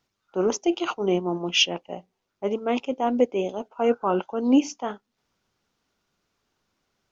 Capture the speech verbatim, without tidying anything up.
درسته که خونه ما مشرفه، ولی من که دم به دقیقه پای بالکن نیستم.